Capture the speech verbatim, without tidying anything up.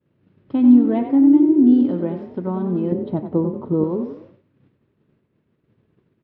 Can you recommend me a restaurant near Chapel Close?